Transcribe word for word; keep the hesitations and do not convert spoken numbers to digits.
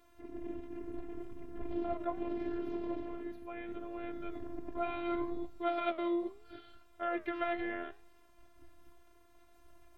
He's playing in the wind and whoa, whoa. Alright, come back here.